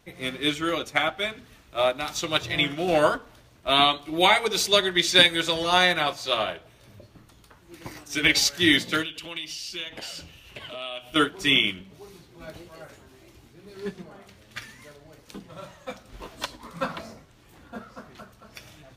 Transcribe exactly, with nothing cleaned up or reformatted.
in Israel. It's happened. Uh, not so much anymore. Um, why would the sluggard be saying there's a lion outside? It's an excuse. Turn to twenty-six, uh, thirteen.